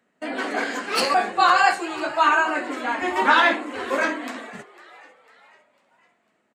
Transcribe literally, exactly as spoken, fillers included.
पहाड़ा सुनिए, पहाड़ा ना